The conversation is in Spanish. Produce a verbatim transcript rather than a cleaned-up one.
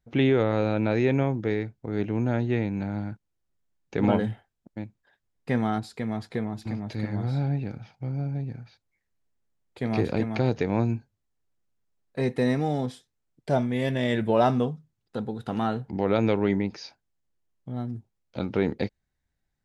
Privada, nadie nos ve, hoy luna llena, temón. Vale. Amén. ¿Qué más? ¿Qué más? ¿Qué más? ¿Qué No más? ¿Qué te más? vayas, vayas. ¿Qué Que más? ¿Qué hay más? cada temón. Eh, tenemos también el Volando. Tampoco está mal. Volando remix. Volando. El remix.